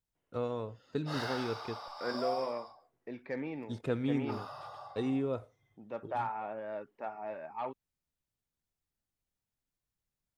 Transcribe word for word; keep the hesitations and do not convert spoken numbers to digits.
اه، فيلم صغير كده. اللي هو الكامينو الكامينو. الكامينو ايوه. ده بتاع بتاع عودة